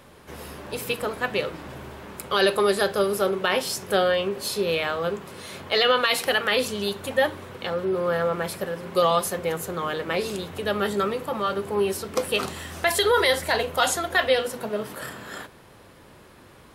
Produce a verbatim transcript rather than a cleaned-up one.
e fica no cabelo. Olha como eu já tô usando bastante ela. Ela é uma máscara mais líquida. Ela não é uma máscara grossa, densa, não. Ela é mais líquida, mas não me incomodo com isso, porque a partir do momento que ela encosta no cabelo, seu cabelo fica